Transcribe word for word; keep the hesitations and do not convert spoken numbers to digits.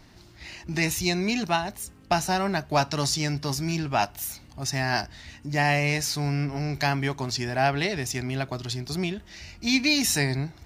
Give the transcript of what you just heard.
De cien mil watts pasaron a cuatrocientos mil watts. O sea, ya es un, un cambio considerable de cien mil a cuatrocientos mil. Y dicen